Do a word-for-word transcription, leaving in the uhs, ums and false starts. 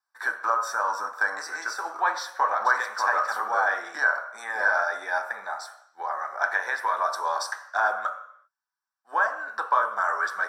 Because blood cells and things. It's, it's sort of waste products waste getting products taken away. The, yeah. yeah. Yeah, yeah, I think that's what I remember. Okay, here's what I'd like to ask. Um, when the bone marrow is made